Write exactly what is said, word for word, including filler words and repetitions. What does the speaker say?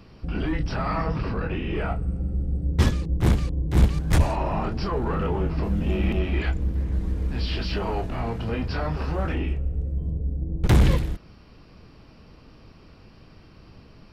Playtime Freddy. Aw, don't run away from me. It's just your whole power Playtime Freddy.